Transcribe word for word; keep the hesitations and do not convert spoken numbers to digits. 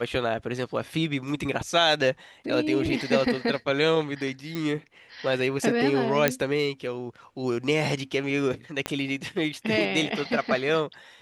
apaixonar. Por exemplo, a Phoebe, muito engraçada, ela tem o Sim, jeito dela todo trapalhão, meio doidinha. Mas aí é você tem o Ross verdade. também, que é o, o nerd, que é meio daquele jeito meio estranho dele, É. todo trapalhão.